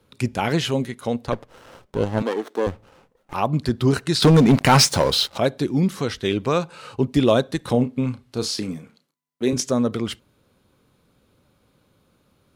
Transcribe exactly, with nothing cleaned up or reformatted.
Gitarre schon gekonnt habe, da haben wir öfter Abende durchgesungen im Gasthaus. Heute unvorstellbar und die Leute konnten das singen. Wenn es dann ein bisschen